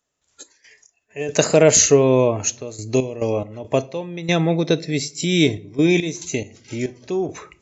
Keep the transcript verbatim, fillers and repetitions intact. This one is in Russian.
Это хорошо, что здорово, но потом меня могут отвести, вылезти, YouTube.